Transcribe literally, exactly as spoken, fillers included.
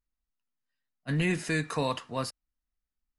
A new food court was